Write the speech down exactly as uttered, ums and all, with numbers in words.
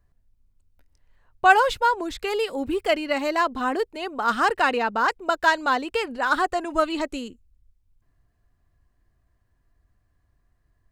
પડોશમાં મુશ્કેલી ઊભી કરી રહેલા ભાડૂતને બહાર કાઢ્યા બાદ મકાનમાલિકે રાહત અનુભવી હતી.